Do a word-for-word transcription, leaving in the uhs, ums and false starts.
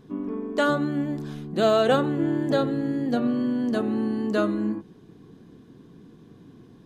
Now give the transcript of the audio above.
dum da dum dum dum dum dum.